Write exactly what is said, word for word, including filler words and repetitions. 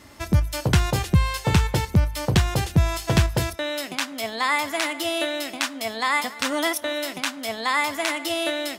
their lives again, their lives to pull us, their lives again.